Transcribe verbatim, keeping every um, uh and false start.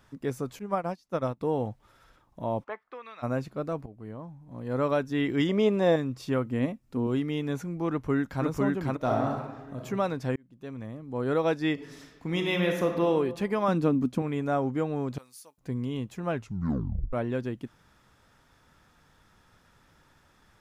께서 출마하시더라도 어, 백도는 안 하실 거다 보고요. 어, 여러 가지 의미 있는 지역에 또 의미 있는 승부를 볼 가능성이 좀 있다. 어, 출마는 자유이기 때문에 뭐 여러 가지 국민의힘에서도 최경환 전 부총리나 우병우 전 수석 등이 출마를 준비로 알려져 있기 때문에